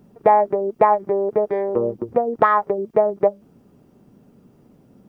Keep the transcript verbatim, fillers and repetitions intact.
Dun dun dun dun dun dun dun dun dun dun.